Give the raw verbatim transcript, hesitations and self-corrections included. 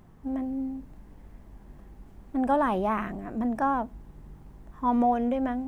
มันมันก็หลายอย่างอ่ะมันก็ฮอร์โมนด้วยมั้ง